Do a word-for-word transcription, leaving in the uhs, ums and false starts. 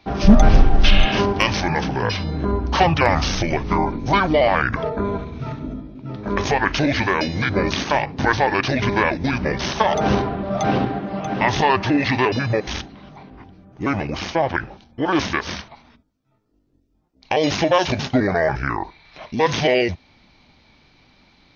That's enough of that. Calm down, Selector. Rewind! I thought I told you that we won't stop. I thought I told you that we won't stop. I thought I told you that we won't... Wait a minute, we're stopping. What is this? Oh, so that's what's going on here. Let's all...